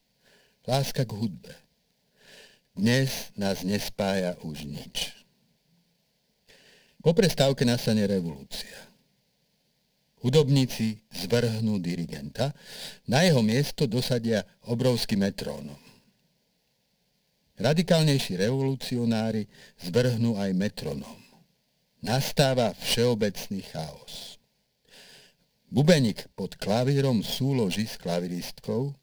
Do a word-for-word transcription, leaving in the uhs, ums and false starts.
Láska k hudbe. Dnes nás nespája už nič. Po prestávke nastane revolúcia. Hudobníci zvrhnú dirigenta, na jeho miesto dosadia obrovský metrónom. Radikálnejší revolucionári zvrhnú aj metronóm. Nastáva všeobecný chaos. Bubeník pod klavírom súloží s klaviristkou,